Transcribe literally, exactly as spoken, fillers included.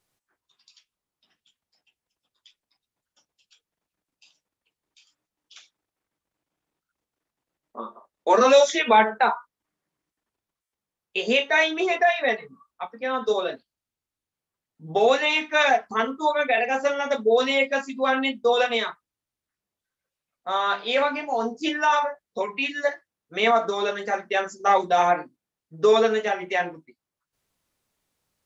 ඔරලෝසුවේ බට්ටක් එහෙටයි මෙහෙටයි වැටෙනවා. අපි කියනවා දෝලනය. බෝලයක තන්තුවක ගැටගසන ලද බෝලයක සිදුවන්නේ දෝලනයක්. ඒ වගේම ඔන්චිල්ලාව, තොටිල්ල මේවා දෝලන චලිතයන් සඳහා උදාහරණ. දෝලන චලිතයන් පුතේ.